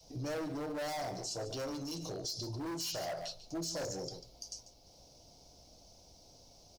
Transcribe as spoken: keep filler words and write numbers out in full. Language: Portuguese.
Merry Go Round, for Gary Nichols, do Groove Shark, por favor.